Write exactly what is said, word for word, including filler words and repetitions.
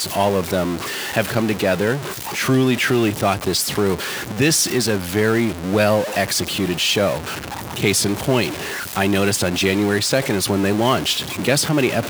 all of them have come together, truly, truly thought this through. This is a very well-executed show. Case in point, I noticed on January second is when they launched. Guess how many episodes